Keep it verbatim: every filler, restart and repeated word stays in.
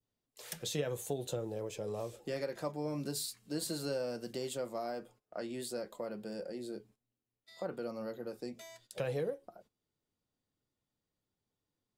I see you have a full tone there, which I love. Yeah, I got a couple of them. This this is the the Deja Vibe. I use that quite a bit. I use it quite a bit on the record, I think. Can I hear it?